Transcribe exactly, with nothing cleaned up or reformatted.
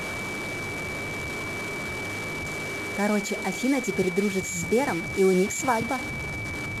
Короче, Афина теперь дружит с Сбером, и у них свадьба.